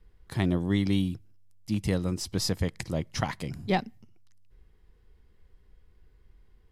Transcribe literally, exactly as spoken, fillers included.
kind of really detailed and specific like tracking. Yeah.